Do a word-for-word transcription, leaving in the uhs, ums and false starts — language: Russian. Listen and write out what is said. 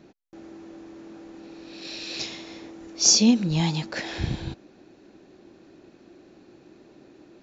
семь нянек